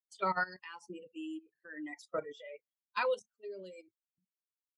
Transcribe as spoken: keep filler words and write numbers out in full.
star asked me to be her next protege. I was clearly